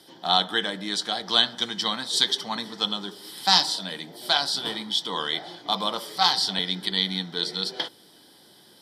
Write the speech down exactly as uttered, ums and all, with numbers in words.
Uh, great ideas guy. Glenn going to join us six twenty with another fascinating, fascinating story about a fascinating Canadian business.